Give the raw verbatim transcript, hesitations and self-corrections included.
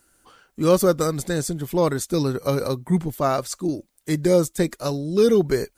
You also have to understand Central Florida is still a, a, a group of five school. It does take a little bit